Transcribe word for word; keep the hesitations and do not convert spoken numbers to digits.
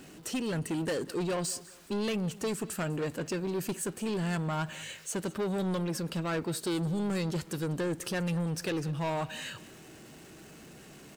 till en till dejt. Och jag längtar ju fortfarande, du vet, att jag vill ju fixa till här hemma, sätta på honom liksom kavaj och kostym. Hon har ju en jättefin dejtklänning hon ska liksom ha.